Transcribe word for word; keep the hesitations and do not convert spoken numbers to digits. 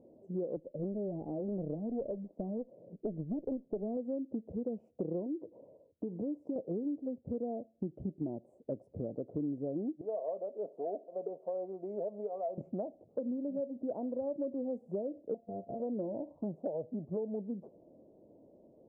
hier op N D R eins Radioempfang. Ich würde uns fragen, die Peter Strunk, du bist ja eigentlich, Peter, ein Piepmatz-Experte, können Sie sagen? Ja, das ist so. Wenn die Folge die haben wir alle einen Schnapp. Emilie habe ich die anrauben und du hast selbst, aber noch, Diplom-Musik.